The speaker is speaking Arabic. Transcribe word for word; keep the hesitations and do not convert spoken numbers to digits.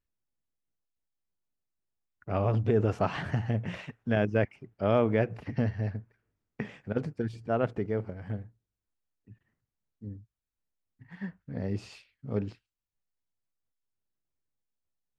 اه البيضة صح. لا ذكي اه بجد. انا قلت انت مش هتعرف تجيبها. ماشي قولي.